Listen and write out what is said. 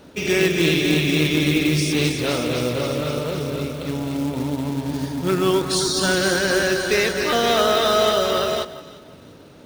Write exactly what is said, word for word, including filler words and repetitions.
गली से जाए क्यों रुखसत